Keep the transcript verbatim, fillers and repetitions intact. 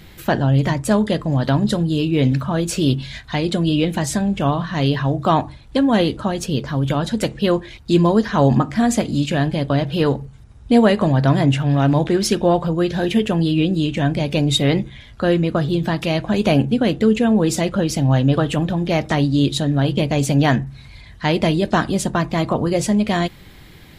佛羅里達州嘅共和黨眾議員蓋茨喺眾議院發生咗係口角，因為蓋茨投咗出席票，而冇投麥卡錫議長嘅嗰一票。呢位共和黨人從來冇表示過佢會退出眾議院議長嘅競選。據美國憲法嘅規定，呢個亦都將會使佢成為美國總統嘅第二順位嘅繼承人。喺第一百一十八屆國會嘅新一屆，